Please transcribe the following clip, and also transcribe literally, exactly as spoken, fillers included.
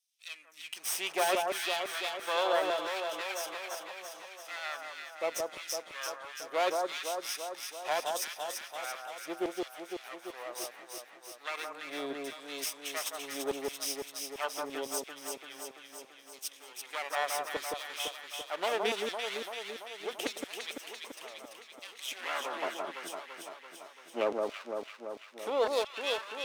And you can see guys, guys, guys, guys, low and low and that's Greg, letting you, trusting you, helping you. You got an awesome thing. I never knew you. Yeah, well, well, well, well, well. Cool, cool, cool.